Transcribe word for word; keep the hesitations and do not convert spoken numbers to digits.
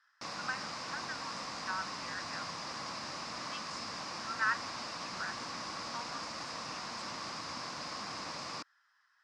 So my husband lost his job a year ago. Things dramatically changed for us, almost instantaneously.